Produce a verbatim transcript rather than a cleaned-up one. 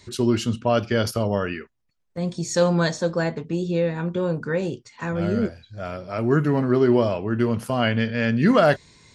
Solutions Podcast. How are you? Thank you so much. So glad to be here. I'm doing great. How are All you? Right. Uh, we're doing really well. We're doing fine. And you actually